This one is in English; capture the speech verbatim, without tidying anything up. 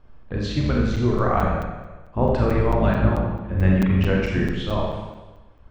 As human as you or I, I'll tell you all I know, and then you can judge for yourself.